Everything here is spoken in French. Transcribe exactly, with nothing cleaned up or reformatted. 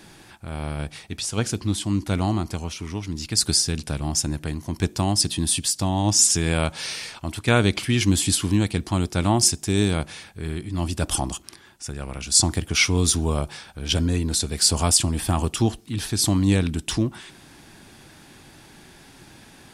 Euh, et puis c'est vrai que cette notion de talent m'interroge toujours. Je me dis qu'est-ce que c'est le talent ? Ça n'est pas une compétence, c'est une substance. C'est, euh... en tout cas avec lui, je me suis souvenu à quel point le talent c'était euh, une envie d'apprendre. C'est-à-dire voilà, je sens quelque chose où euh, jamais il ne se vexera si on lui fait un retour. Il fait son miel de tout.